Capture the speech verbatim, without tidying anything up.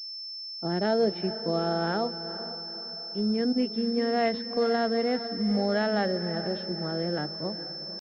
Paradoxikoa da hau. Inondik inora eskola berez moralaren erresuma delako.